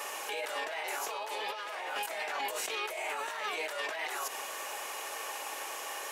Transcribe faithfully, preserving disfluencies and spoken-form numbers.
get around. Uptown, boogie down, I get around.